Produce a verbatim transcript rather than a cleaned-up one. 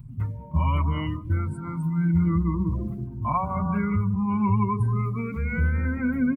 Autumn kisses me new are beautiful souvenirs.